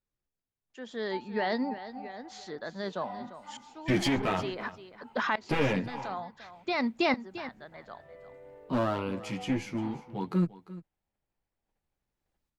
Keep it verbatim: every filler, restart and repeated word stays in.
就是原原始的那种书纸质版，还是那种电电子版的那种？呃，纸质书，我更我更。